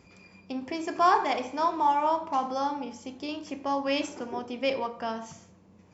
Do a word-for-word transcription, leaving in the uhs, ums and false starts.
in principle there is no moral problem with seeking cheaper ways to motivate workers